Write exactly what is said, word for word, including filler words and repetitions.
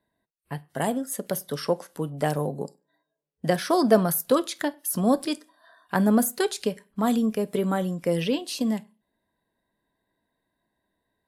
Отправился пастушок в путь-дорогу. Дошел до мосточка, смотрит, а на мосточке маленькая-прималенькая женщина